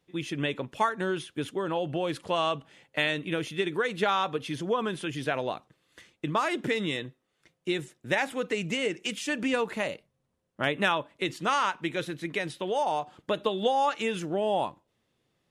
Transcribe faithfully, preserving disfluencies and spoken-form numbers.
we should make them partners because we're an old boys club. And, you know, she did a great job, but she's a woman, so she's out of luck. In my opinion, if that's what they did, it should be okay. Right? Now, it's not because it's against the law, but the law is wrong.